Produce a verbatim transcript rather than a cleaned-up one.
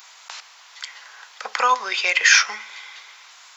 попробуй я решу